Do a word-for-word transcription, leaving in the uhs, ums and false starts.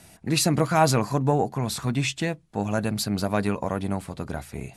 Když jsem procházel chodbou okolo schodiště, pohledem jsem zavadil o rodinnou fotografii.